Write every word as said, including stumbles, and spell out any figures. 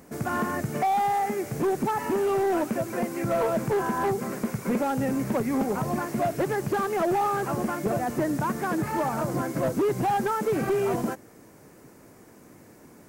Bad hey, super blue. We're running for you. If it's jam you want, you're getting back and forth. We turn on the heat.